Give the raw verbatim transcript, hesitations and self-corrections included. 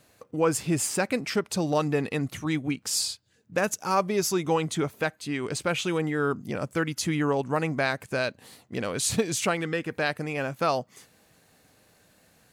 was his second trip to London in three weeks. That's obviously going to affect you, especially when you're, you know, a thirty-two-year-old running back that, you know, is, is trying to make it back in the N F L.